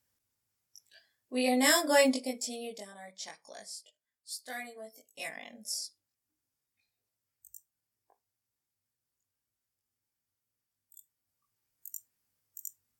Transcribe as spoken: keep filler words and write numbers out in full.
We are now going to continue down our checklist, starting with errands.